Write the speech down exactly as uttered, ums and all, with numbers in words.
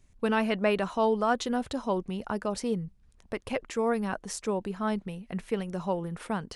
When I had made a hole large enough to hold me, I got in, but kept drawing out the straw behind me and filling the hole in front.